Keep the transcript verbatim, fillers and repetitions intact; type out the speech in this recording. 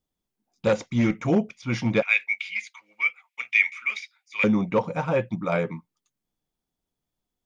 Das Biotop zwischen der alten Kiesgrube und dem Fluss soll nun doch erhalten bleiben.